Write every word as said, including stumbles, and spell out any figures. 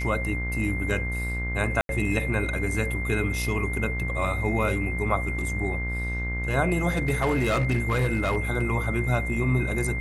وقت كتير بجد. يعني انت عارف ان احنا الاجازات وكده من الشغل وكده بتبقى هو يوم الجمعة في الاسبوع. فيعني الواحد بيحاول يقضي الهواية اللي- او الحاجة اللي هو حاببها في يوم من الاجازة